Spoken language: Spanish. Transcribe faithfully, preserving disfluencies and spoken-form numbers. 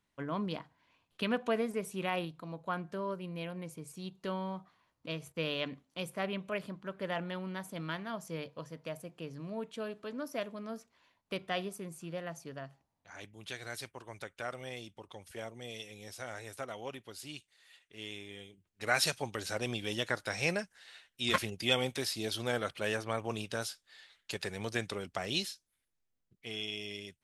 Colombia. ¿Qué me puedes decir ahí? ¿Como cuánto dinero necesito? Este, ¿está bien, por ejemplo, quedarme una semana o se, o se te hace que es mucho? Y pues no sé, algunos detalles en sí de la ciudad. Ay, muchas gracias por contactarme y por confiarme en esa, en esta labor. Y pues sí, eh, gracias por pensar en mi bella Cartagena. Y definitivamente sí es una de las playas más bonitas que tenemos dentro del país. Eh,